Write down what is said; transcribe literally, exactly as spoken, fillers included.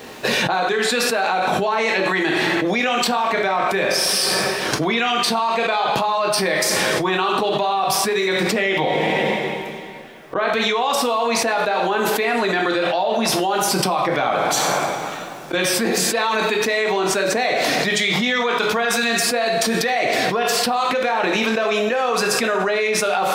Uh, there's just a, a quiet agreement. We don't talk about this. We don't talk about politics when Uncle Bob's sitting at the table. Right? But you also always have that one family member that always wants to talk about it. That sits down at the table and says, hey, did you hear what the president said today? Let's talk about it, even though he knows it's going to raise a, a